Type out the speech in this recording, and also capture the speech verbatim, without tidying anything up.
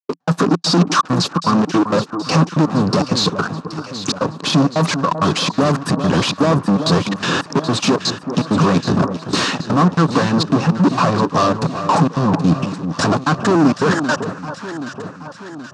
effortlessly transformative, captivating dancer. So she loved her art, she loved theater, she loved music. It was just great. Among her friends, we had the title of Queen Bee, an actor leader.